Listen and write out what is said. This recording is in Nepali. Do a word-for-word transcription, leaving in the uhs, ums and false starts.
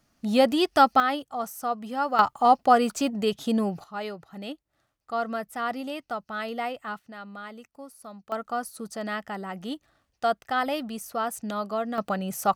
यदि तपाईँ असभ्य वा अपरिचित देखिनुभयो भने, कर्मचारीले तपाईँलाई आफ्ना मालिकको सम्पर्क सूचनाका लागि तत्कालै विश्वास नगर्न पनि सक्छन्।